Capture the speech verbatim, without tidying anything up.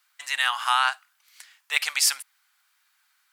now hot. There can be some